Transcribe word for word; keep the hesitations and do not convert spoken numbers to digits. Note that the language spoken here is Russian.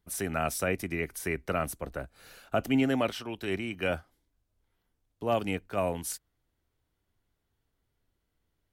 на сайте дирекции транспорта. Отменены маршруты Рига, Плавне, Каунс,